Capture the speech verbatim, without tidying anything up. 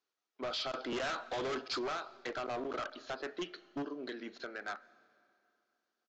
Basatia, odoltsua eta laburra izatetik urrun gelditzen dena.